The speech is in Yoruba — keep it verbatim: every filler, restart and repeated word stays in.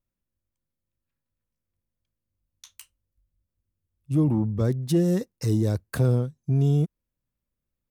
Yorùbá jẹ́ ẹ̀yà kan ní